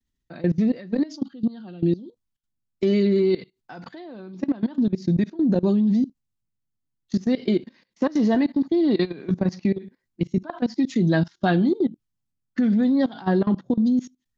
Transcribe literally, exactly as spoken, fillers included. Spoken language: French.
Elle, ve- elle venait sans prévenir à la maison. Et après, euh, tu sais, ma mère devait se défendre d'avoir une vie. Tu sais, et ça, j'ai jamais compris. Euh, parce que, mais c'est pas parce que tu es de la famille que venir à l'improviste.